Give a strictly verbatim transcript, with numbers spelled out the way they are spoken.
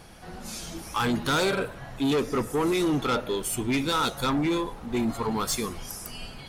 Altair le propone un trato: su vida a cambio de información.